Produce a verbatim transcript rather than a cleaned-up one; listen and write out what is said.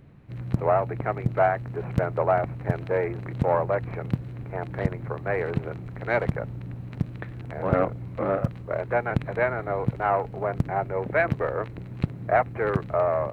So I'll be coming back to spend the last ten days before election campaigning for mayors in Connecticut. And, well, uh, and then, and then in, now when in November, after uh,